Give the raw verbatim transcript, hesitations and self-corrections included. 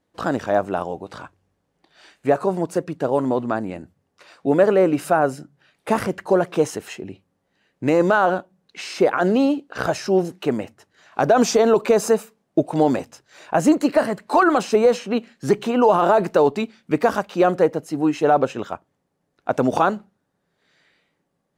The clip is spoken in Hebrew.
אותך אני חייב להרוג אותך. ויעקב מוצא פתרון מאוד מעניין. הוא אומר לאליפז, קח את כל הכסף שלי. נאמר שאני חשוב כמת. אדם שאין לו כסף הוא כמו מת. אז אם תיקח את כל מה שיש לי, זה כאילו הרגת אותי, וככה קיימת את הציווי של אבא שלך. אתה מוכן?